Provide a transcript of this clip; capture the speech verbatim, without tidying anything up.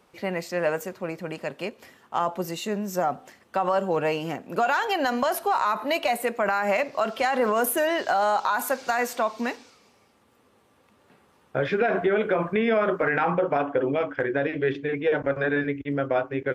देख रहे हैं नेशनल लेवल से थोड़ी थोड़ी करके पोजीशंस कवर हो रही हैं। गौरांग, इन नंबर्स को आपने कैसे पढ़ा है और क्या रिवर्सल आ सकता है स्टॉक में? हर्षदा, केवल कंपनी और परिणाम पर बात करूंगा, खरीदारी बेचने की या बने रहने की मैं बात नहीं कर